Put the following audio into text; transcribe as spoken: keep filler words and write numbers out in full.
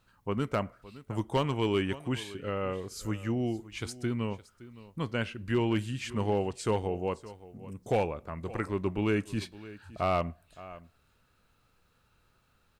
Вони там виконували якусь е, свою частину, ну, знаєш, біологічного цього от кола. Там, до прикладу, були якісь... А,